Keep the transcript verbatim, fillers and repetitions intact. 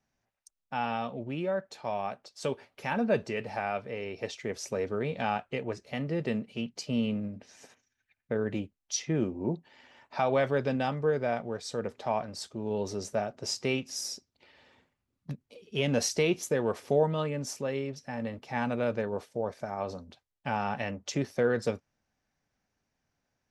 Uh, we are taught. So Canada did have a history of slavery. Uh, it was ended in eighteen thirty-two. However, the number that we're sort of taught in schools is that the states, in the states, there were four million slaves, and in Canada, there were four thousand. Uh, and two thirds of